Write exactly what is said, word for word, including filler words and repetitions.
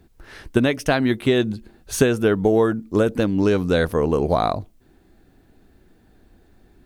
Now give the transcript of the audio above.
The next time your kid says they're bored, let them live there for a little while.